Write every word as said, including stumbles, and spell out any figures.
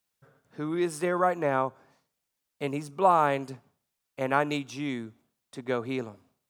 who is there right now, and he's blind, and I need you to go heal him.